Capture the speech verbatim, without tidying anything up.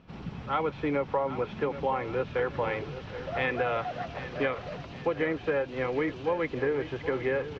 I would see no problem with still flying this airplane. And, uh, you know, what James said, you know, we what we can do is just go get